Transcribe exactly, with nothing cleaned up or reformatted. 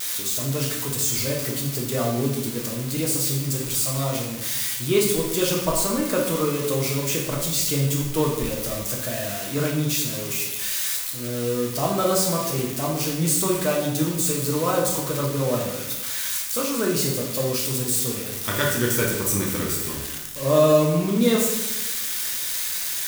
То есть там даже какой-то сюжет, какие-то диалоги, тебе там интересно следить за персонажами. Есть вот те же «Пацаны», которые это уже вообще практически антиутопия, там такая ироничная очень. Там надо смотреть, там уже не столько они дерутся и взрывают, сколько разговаривают. Тоже зависит от того, что за история. А как тебе, кстати, «Пацаны» второй сезон? Мне